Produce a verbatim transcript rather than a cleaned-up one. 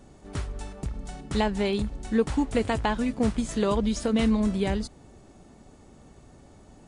La veille, le couple est apparu complice lors du sommet mondial